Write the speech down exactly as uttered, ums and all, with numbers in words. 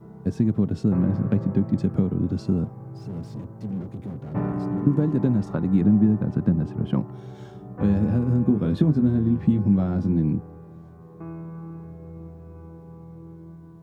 Jeg er sikker på, at der sidder en masse rigtig dygtige terapeuter ude, der sidder, sidder og siger, det vil nok ikke gøre det. Nu valgte jeg den her strategi, og den virker altså i den her situation. Og jeg havde en god relation til den her lille pige. Hun var sådan en